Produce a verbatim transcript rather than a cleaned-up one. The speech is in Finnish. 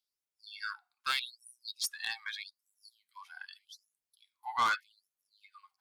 Tai mistä ihmisiä, kuka ei tunnu